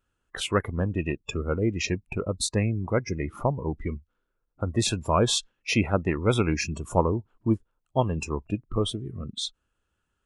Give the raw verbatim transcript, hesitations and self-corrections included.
recommended it to her ladyship to abstain gradually from opium, and this advice she had the resolution to follow with uninterrupted perseverance.